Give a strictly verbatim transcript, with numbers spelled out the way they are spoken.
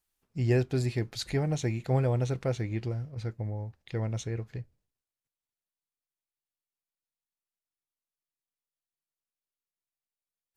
Y ya después dije, pues, ¿qué van a seguir? ¿Cómo le van a hacer para seguirla? O sea, como, ¿qué van a hacer o qué?